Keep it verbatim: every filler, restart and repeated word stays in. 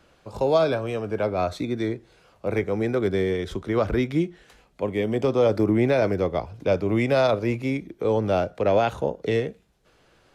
Joba, las voy a meter acá. Así que te recomiendo que te suscribas, Ricky, porque meto toda la turbina, la meto acá. La turbina, Ricky, onda por abajo, eh.